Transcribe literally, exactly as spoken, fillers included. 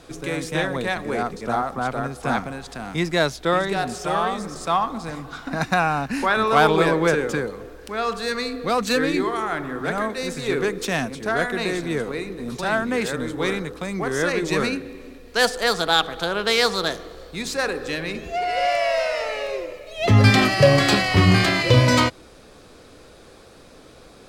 Can't, can't, can't wait to get out and start flapping his tongue. He's got stories. He's got and stories and songs and quite a little, quite a little wit, wit too. too. Well, Jimmy. Well, Jimmy. Here you are on your record you know, debut. This is your big chance. Your record debut. The entire nation is waiting to cling to your every word. What say, Jimmy? This is an opportunity, isn't it? You said it, Jimmy. Yay! Yay!